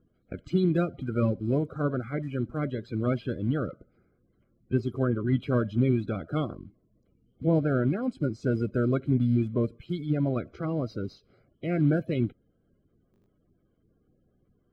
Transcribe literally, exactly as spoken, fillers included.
have teamed up to develop low-carbon hydrogen projects in Russia and Europe. This according to recharge news dot com. While their announcement says that they're looking to use both P E M electrolysis and methane